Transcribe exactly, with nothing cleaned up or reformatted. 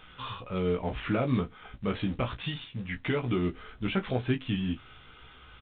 euh, en flammes, bah, c'est une partie du cœur de, de chaque Français qui,